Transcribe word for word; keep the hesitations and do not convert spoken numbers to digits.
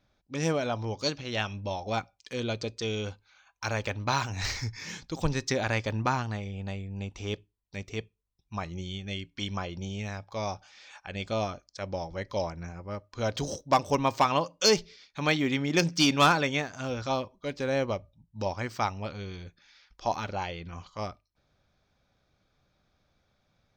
ไม่ใช่ว่าเราบวกก็จะพยายามบอกว่าเออเราจะเจออะไรกันบ้าง ทุกคนจะเจออะไรกันบ้างในในในเทปในเทปใหม่นี้ในปีใหม่นี้นะครับก็อันนี้ก็จะบอกไว้ก่อนนะครับว่าเผื่อทุกบางคนมาฟังแล้วเอ้ยทำไมอยู่ดีมีเรื่องจีนวะอะไรเงี้ยเออเขาก็จะได้แบบบอกให้ฟังว่าเออเพราะอะไรเนาะก็